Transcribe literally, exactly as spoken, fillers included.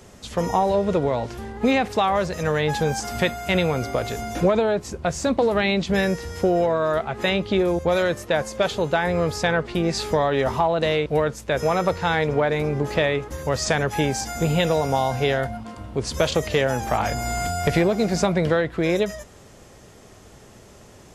from all over the world. We have flowers and arrangements to fit anyone's budget. Whether it's a simple arrangement for a thank you, whether it's that special dining room centerpiece for your holiday, or it's that one-of-a-kind wedding bouquet or centerpiece, we handle them all here with special care and pride. If you're looking for something very creative,